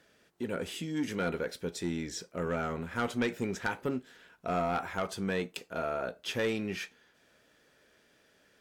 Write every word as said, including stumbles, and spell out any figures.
you know, a huge amount of expertise around how to make things happen, uh, how to make uh, change